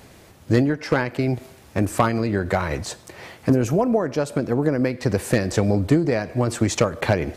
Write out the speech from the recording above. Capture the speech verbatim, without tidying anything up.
then your tracking, and finally your guides. And there's one more adjustment that we're going to make to the fence, and we'll do that once we start cutting.